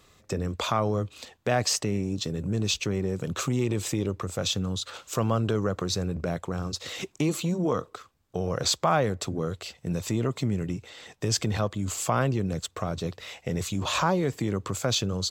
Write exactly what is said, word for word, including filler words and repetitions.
and empower backstage and administrative and creative theater professionals from underrepresented backgrounds. If you work or aspire to work in the theater community, this can help you find your next project. And if you hire theater professionals,